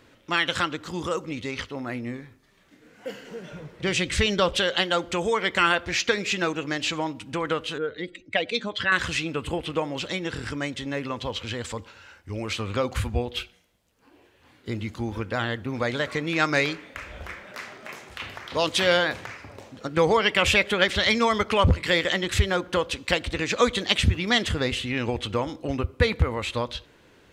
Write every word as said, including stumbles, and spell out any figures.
Maar dan gaan de kroegen ook niet dicht om één uur. Dus ik vind dat, uh, en ook de horeca heeft een steuntje nodig, mensen. Want doordat, uh, ik, kijk, ik had graag gezien dat Rotterdam als enige gemeente in Nederland had gezegd van... jongens, dat rookverbod in die kroegen, daar doen wij lekker niet aan mee. Want uh, de horecasector heeft een enorme klap gekregen. En ik vind ook dat, kijk, er is ooit een experiment geweest hier in Rotterdam. Onder Peper was dat.